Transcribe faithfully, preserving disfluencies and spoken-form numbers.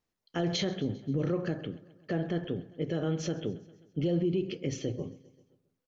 Altxatu, borrokatu, kantatu eta dantzatu, geldirik ez egon.